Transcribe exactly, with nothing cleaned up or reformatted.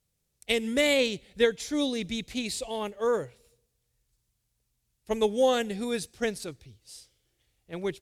And may there truly be peace on earth from the one who is Prince of Peace, and which